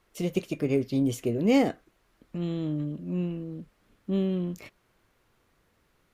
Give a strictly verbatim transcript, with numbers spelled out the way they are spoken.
連れてきてくれるといいんですけどね。うん、うん、うん。